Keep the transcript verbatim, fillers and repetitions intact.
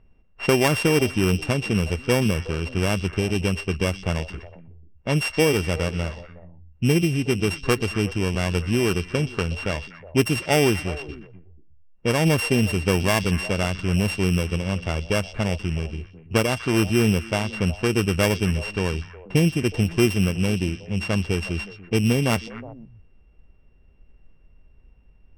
So why show it if your intention as a filmmaker is to advocate against the death penalty? And spoilers, I don't know. Maybe he did this purposely to allow the viewer to think for himself, which is always risky. It almost seems as though Robbins set out to initially make an anti-death penalty movie, but after reviewing the facts and further developing the story, came to the conclusion that maybe, in some cases, it may not